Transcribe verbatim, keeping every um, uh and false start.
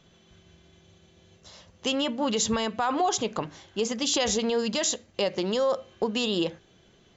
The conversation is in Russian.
Ты не будешь моим помощником, если ты сейчас же не уйдешь это, не убери.